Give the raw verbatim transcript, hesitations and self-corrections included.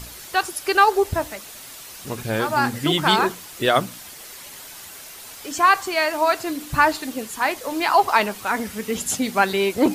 Das ist genau gut, perfekt. Okay. Aber wie, Luca, wie, ja. Ich hatte ja heute ein paar Stündchen Zeit, um mir auch eine Frage für dich zu überlegen.